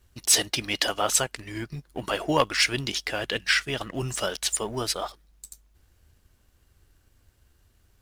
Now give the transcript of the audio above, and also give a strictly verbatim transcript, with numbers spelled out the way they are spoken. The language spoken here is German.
Zentimeter Wasser genügen, um bei hoher Geschwindigkeit einen schweren Unfall zu verursachen.